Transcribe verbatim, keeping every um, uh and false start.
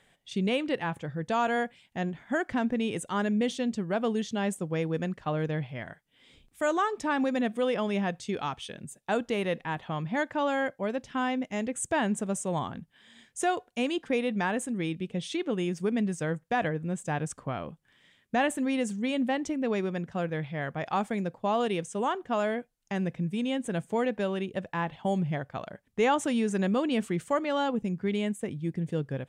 She named it after her daughter, and her company is on a mission to revolutionize the way women color their hair. For a long time, women have really only had two options: outdated at-home hair color or the time and expense of a salon. So Amy created Madison Reed because she believes women deserve better than the status quo. Madison Reed is reinventing the way women color their hair by offering the quality of salon color and the convenience and affordability of at-home hair color. They also use an ammonia-free formula with ingredients that you can feel good